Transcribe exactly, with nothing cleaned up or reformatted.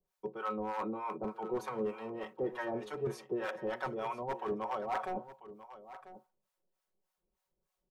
pero no, no, tampoco se me viene, que, que hayan dicho que se, que se haya cambiado un ojo por un ojo de vaca, por un ojo de vaca.